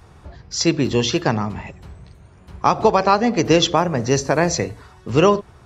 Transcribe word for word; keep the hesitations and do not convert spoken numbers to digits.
CP Joshi का नाम है। आपको बता दें कि देश भर में जिस तरह से विरोध